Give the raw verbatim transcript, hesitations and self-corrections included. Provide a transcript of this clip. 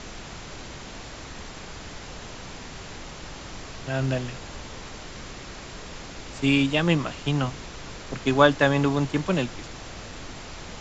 Ándale. Sí, ya me imagino. Porque igual también hubo un tiempo en el que